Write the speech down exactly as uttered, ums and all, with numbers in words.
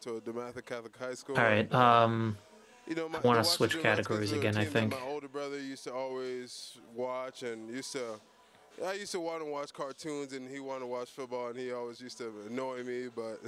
to DeMatha Catholic High School. All right. Um, you know, my, I want to switch categories again. I think. My older brother used to always watch, and used to. I used to want to watch cartoons, and he wanted to watch football, and he always used to annoy me, but.